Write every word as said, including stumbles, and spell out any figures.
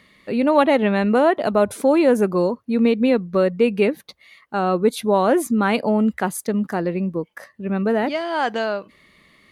You know what I remembered? About four years ago, you made me a birthday gift, uh, which was my own custom coloring book. Remember that? Yeah, the